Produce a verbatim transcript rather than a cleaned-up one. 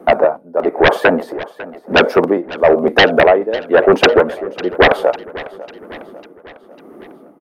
de liquescència, d'absorbir la humitat de l'aire i, a conseqüència, liquar-se.